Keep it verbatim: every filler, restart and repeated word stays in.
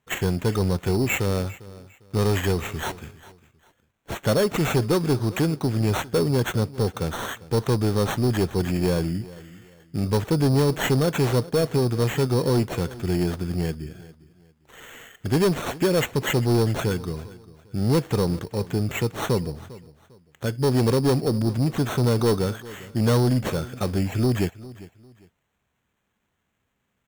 świętego Mateusza, rozdział szósty. Starajcie się dobrych uczynków nie spełniać na pokaz, po to by was ludzie podziwiali, bo wtedy nie otrzymacie zapłaty od waszego Ojca, który jest w niebie. Gdy więc wspierasz potrzebującego, nie trąb o tym przed sobą. Tak bowiem robią obłudnicy w synagogach i na ulicach, aby ich ludzie